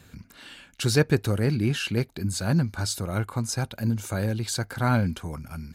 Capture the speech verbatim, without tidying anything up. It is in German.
Giuseppe Torelli schlägt in seinem Pastoralkonzert einen feierlich sakralen Ton an.